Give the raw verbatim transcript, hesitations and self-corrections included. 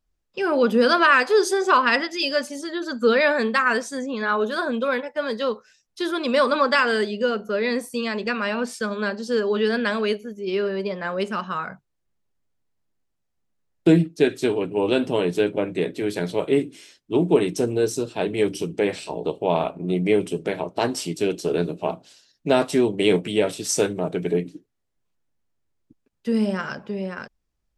因为我觉得吧，就是生小孩是这一个，其实就是责任很大的事情啊。我觉得很多人他根本就就是说你没有那么大的一个责任心啊，你干嘛要生呢？就是我觉得难为自己，又有一点难为小孩儿。对，这这我我认同你这个观点，就是想说，诶，如果你真的是还没有准备好的话，你没有准备好担起这个责任的话，那就没有必要去生嘛，对不对？对呀，对呀，